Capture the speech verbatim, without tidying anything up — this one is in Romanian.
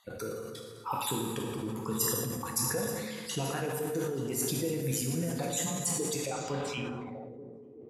absolut totul bucățică cu bucățică și la care văd deschidere, viziune, dar și o înțelegere a pătrii